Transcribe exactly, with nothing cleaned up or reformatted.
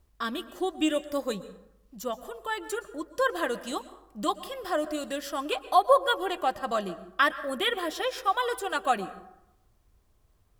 আমি খুব বিরক্ত হই যখন কয়েকজন উত্তর ভারতীয় দক্ষিণ ভারতীয়দের সঙ্গে অবজ্ঞা ভরে কথা বলে আর ওঁদের ভাষায় সমালোচনা করে।